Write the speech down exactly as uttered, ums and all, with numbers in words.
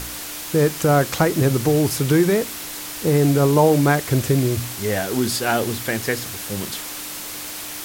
that uh, Clayton had the balls to do that, and the long march continued. Yeah, it was uh, it was a fantastic performance